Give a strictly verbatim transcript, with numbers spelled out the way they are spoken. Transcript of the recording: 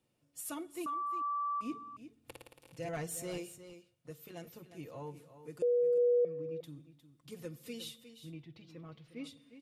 something, something, dare I say, the philanthropy of, we're good, we're good, we need to give them fish, we need to teach them how to fish.